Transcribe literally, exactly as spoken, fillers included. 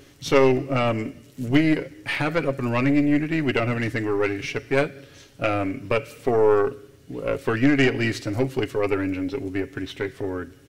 So um, we have it up and running in Unity. We don't have anything we're ready to ship yet. Um, but for, uh, for Unity at least, and hopefully for other engines, it will be a pretty straightforward